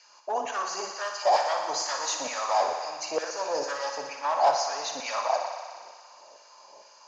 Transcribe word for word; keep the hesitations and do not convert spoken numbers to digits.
او توضیح داد که عدم گسترش می‌یابد، امتیاز رضایت بیمار افزایش می‌یابد.